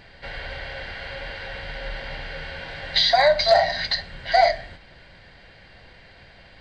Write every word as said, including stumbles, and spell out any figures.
Sharp left, then.